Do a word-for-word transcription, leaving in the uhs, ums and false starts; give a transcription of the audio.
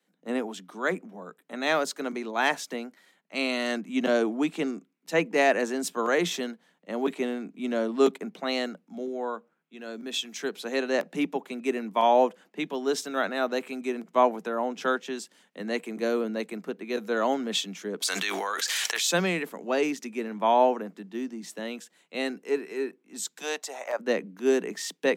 and it was great work. And now it's going to be lasting, and, you know, we can take that as inspiration, and we can, you know, look and plan more, you know, mission trips ahead of that. People can get involved. People listening right now, they can get involved with their own churches, and they can go and they can put together their own mission trips and do works. There's so many different ways to get involved and to do these things, and it, it is good to have that good expectation